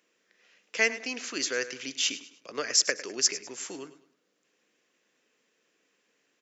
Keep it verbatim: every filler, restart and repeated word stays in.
Canteen food is relatively cheap, but don't expect to always get good food.